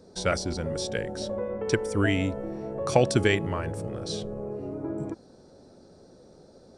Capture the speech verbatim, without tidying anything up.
successes and mistakes. Tip three, cultivate mindfulness.